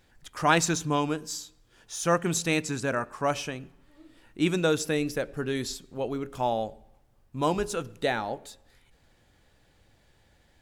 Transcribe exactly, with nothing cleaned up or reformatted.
crisis moments, circumstances that are crushing, even those things that produce what we would call moments of doubt.